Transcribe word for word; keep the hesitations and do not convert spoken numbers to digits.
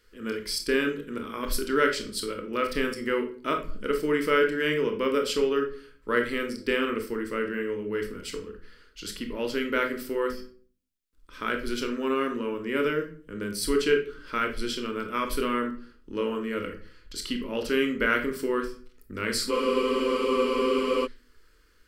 and then extend in the opposite direction. So that left hand's can go up at a forty-five degree angle above that shoulder, right hand's down at a forty-five degree angle away from that shoulder. Just keep alternating back and forth. High position on one arm, low on the other, and then switch it. High position on that opposite arm, low on the other. Just keep alternating back and forth. Nice slow.